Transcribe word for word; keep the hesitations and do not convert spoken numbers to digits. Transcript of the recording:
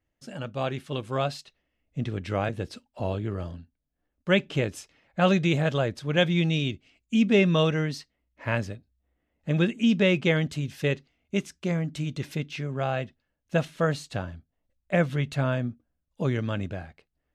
and a body full of rust into a drive that's all your own. Brake kits, L E D headlights, whatever you need, eBay Motors has it. And with eBay Guaranteed Fit, it's guaranteed to fit your ride the first time, every time, or your money back.